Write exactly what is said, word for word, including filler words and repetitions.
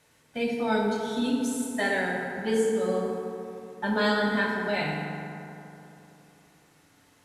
They formed heaps that are visible a mile and a half away.